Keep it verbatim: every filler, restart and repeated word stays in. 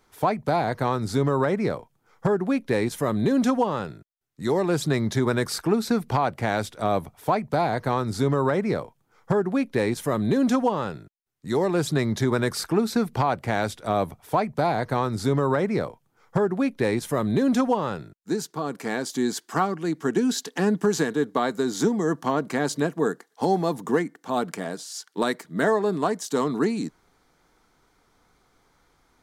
Fight Back on Zoomer Radio. Heard weekdays from noon to one. You're listening to an exclusive podcast of Fight Back on Zoomer Radio. Heard weekdays from noon to one. You're listening to an exclusive podcast of Fight Back on Zoomer Radio. Heard weekdays from noon to one. This podcast is proudly produced and presented by the Zoomer Podcast Network, home of great podcasts like Marilyn Lightstone Reads.